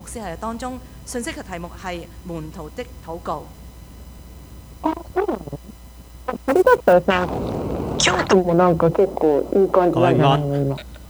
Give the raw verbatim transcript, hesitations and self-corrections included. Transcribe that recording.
牧師係當中信息嘅題目係門徒的禱告。それだったらさ、京都もなんか結構いい感じなんじゃないの？